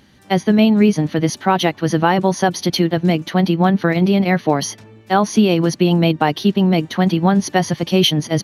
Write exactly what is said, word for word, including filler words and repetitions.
As the main reason for this project was a viable substitute of MiG twenty-one for Indian Air Force, L C A was being made by keeping MiG twenty-one specifications as